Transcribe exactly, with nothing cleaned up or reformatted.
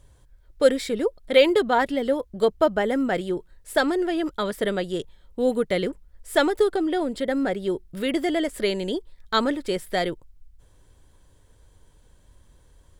పురుషులు రెండు బార్లలో గొప్ప బలం మరియు సమన్వయం అవసరమయ్యే ఊగుటలు, సమతూకంలో ఉంచడం మరియు విడుదలల శ్రేణిని అమలు చేస్తారు.